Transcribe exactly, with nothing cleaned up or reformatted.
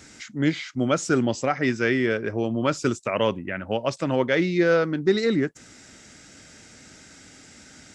مش ممثل مسرحي، زي هو ممثل استعراضي. يعني هو اصلا هو جاي من بيلي إليوت.